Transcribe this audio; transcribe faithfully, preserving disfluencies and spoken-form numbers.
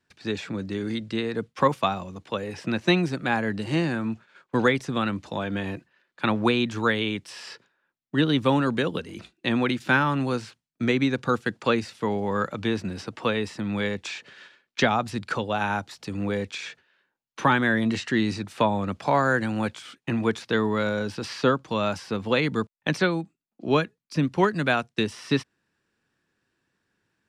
position would do. He did a profile of the place, and the things that mattered to him were rates of unemployment, kind of wage rates, really vulnerability. And what he found was maybe the perfect place for a business, a place in which jobs had collapsed, in which primary industries had fallen apart, in which in which there was a surplus of labor. And so what's important about this system